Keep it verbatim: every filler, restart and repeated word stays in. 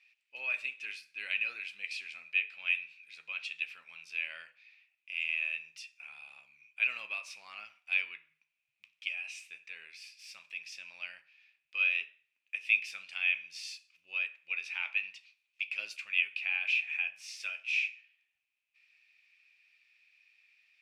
Oh, I think there's there. I know there's mixers on Bitcoin. There's a bunch of different ones there, and um, I don't know about Solana. I would guess that there's something similar, but I think sometimes what what has happened, because Tornado Cash had such